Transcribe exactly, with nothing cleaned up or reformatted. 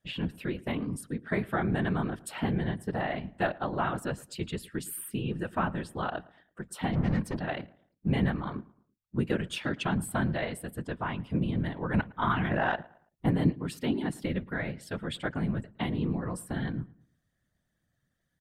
of three things. We pray for a minimum of ten minutes a day that allows us to just receive the Father's love for ten minutes a day, minimum. We go to church on Sundays. That's a divine commandment. We're going to honor that. And then we're staying in a state of grace. So if we're struggling with any mortal sin,